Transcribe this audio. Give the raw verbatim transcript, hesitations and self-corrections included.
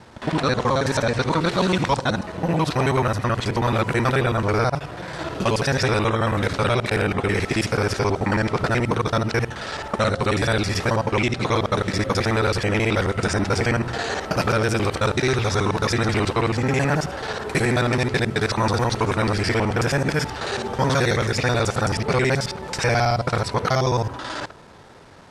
Uno se pone buenas noches, se toma la primera y la verdad, la ausencia del órgano electoral que lo que existe de ese documento tan importante para actualizar el sistema político, la participación de la ciudadanía y la representación a través de los partidos, las agrupaciones y los pueblos indígenas, que finalmente desconocemos por problemas que siguen presentes, con la que aparecen las transitorias, se ha trasfocado